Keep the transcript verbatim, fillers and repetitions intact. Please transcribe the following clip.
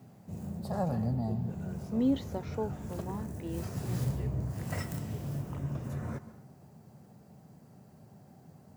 Мир сошел с ума, песня.